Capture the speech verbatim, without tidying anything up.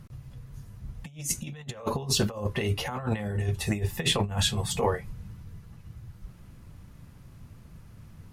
These evangelicals developed a counter-narrative to the official national story.